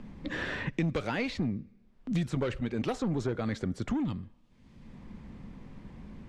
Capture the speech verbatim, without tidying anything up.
In Bereichen, wie zum Beispiel mit Entlassung, muss er ja gar nichts damit zu tun haben.